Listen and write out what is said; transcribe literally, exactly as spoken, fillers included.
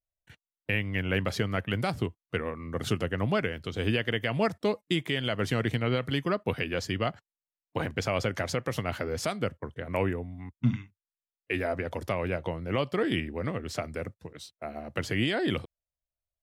en, en la invasión a Klendazu, pero resulta que no muere. Entonces ella cree que ha muerto y que en la versión original de la película, pues ella se iba, pues empezaba a acercarse al personaje de Xander, porque a novio mm. ella había cortado ya con el otro y bueno, el Xander pues la perseguía y los